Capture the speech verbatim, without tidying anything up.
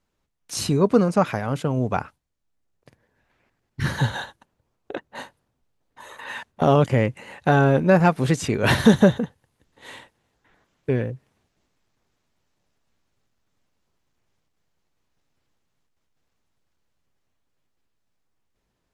企鹅不能算海洋生物吧？OK，呃，那它不是企鹅。对，